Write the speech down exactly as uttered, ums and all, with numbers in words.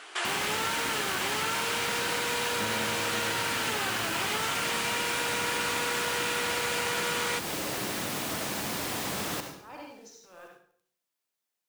Riding this bird